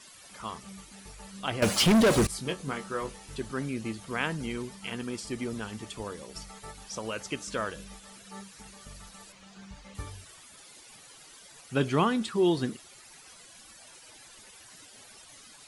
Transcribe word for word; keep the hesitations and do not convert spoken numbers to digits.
dot com. I have teamed up with Smith Micro to bring you these brand new Anime Studio nine tutorials. So let's get started. The drawing tools in